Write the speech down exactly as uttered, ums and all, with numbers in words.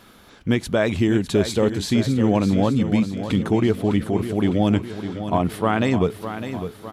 Mixed bag here Mixed to bag start here the season. You're one and one. You beat Concordia forty-four to forty-one on Friday, but